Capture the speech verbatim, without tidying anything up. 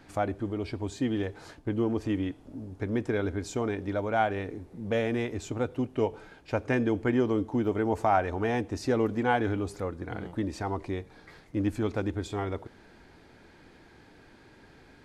fare il più veloce possibile per due motivi: permettere alle persone di lavorare bene e soprattutto ci attende un periodo in cui dovremo fare come ente sia l'ordinario che lo straordinario, mm. quindi siamo anche in difficoltà di personale da qui.